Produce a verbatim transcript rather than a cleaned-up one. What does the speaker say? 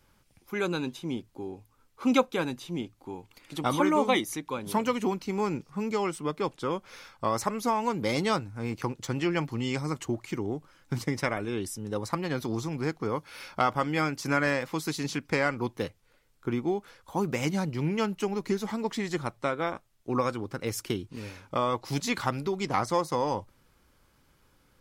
훈련하는 팀이 있고 흥겹게 하는 팀이 있고 좀 컬러가 있을 거 아니에요. 성적이 좋은 팀은 흥겨울 수밖에 없죠. 어, 삼성은 매년 경, 전지훈련 분위기가 항상 좋기로 굉장히 잘 알려져 있습니다. 뭐 삼 년 연속 우승도 했고요. 아, 반면 지난해 포스트시즌 실패한 롯데 그리고 거의 매년 한 육 년 정도 계속 한국 시리즈 갔다가 올라가지 못한 에스케이. 네. 어, 굳이 감독이 나서서